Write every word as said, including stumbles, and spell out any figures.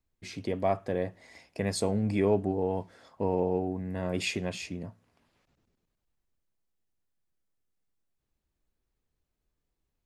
riusciti a battere, che ne so, un Gyobu o, o un Isshin Ashina.